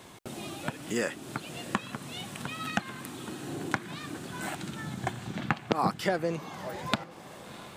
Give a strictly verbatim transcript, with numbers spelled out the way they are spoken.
Yeah. Oh, Kevin.